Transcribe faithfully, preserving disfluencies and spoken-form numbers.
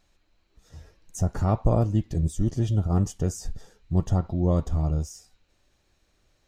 Zacapa liegt im südlichen Rand des Motagua-Tales.